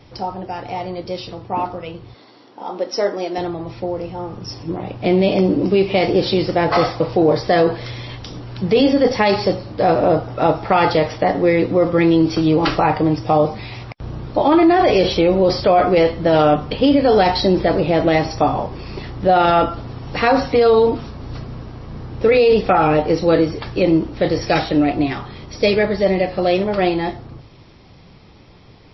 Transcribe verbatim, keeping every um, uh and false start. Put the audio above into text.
talking about adding additional property, um, but certainly a minimum of forty homes. Right, and, and we've had issues about this before. So these are the types of, of, of projects that we're, we're bringing to you on Plaquemines Pulse. Well, on another issue, we'll start with the heated elections that we had last fall. The House Bill three eighty-five is what is in for discussion right now. State Representative Helena Morena